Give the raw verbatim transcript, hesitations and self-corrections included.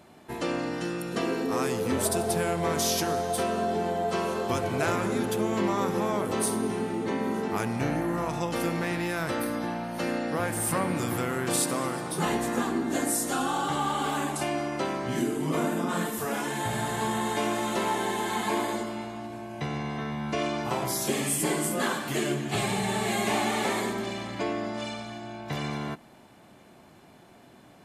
I used to tear my shirt, but now you tore my heart. I knew you were a hulkamaniac right from the very start. Right from the start, you were my friend. I'll see this you is not the end.